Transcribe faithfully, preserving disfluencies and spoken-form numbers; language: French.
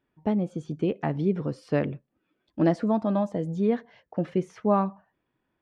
Pas nécessité à vivre seul. On a souvent tendance à se dire qu'on fait soit